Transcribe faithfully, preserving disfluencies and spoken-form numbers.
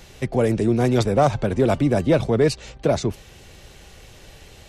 de cuarenta y un años de edad perdió la vida ayer jueves tras su